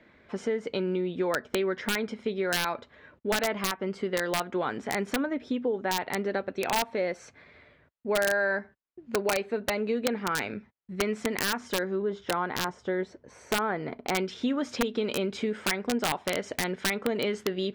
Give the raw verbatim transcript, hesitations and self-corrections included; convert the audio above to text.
offices in New York. They were trying to figure out what had happened to their loved ones. And some of the people that ended up at the office were the wife of Ben Guggenheim, Vincent Astor, who was John Astor's son. And he was taken into Franklin's office, and Franklin is the V